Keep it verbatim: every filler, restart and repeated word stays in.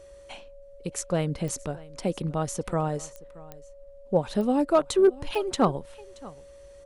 exclaimed Hesper, taken by surprise. "What have I got to repent of?"